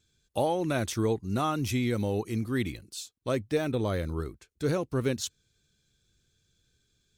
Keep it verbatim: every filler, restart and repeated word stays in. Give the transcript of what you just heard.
All natural, non-G M O ingredients, like dandelion root, to help prevent